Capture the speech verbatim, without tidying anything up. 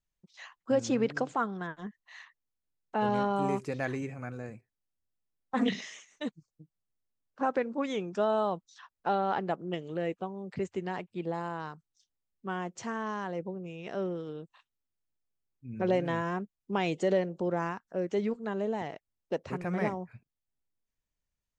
เอืเพื่อชีวิตก็ฟังม นะเอ่ตัวนี้ อ legendary ทั้งนั้นเลยถ้าเป็นผู้หญิงก็เอ่ออันดับหนึ่งเลยต้องคริสติน่าอากีล่ามาช่าอะไรพวกนี้เอออือะไรนะมใหม่เจริญปุระเออจะยุคนั้นเลยแหละเกิดทัโอ้ยถ้าแม่นไหมเรา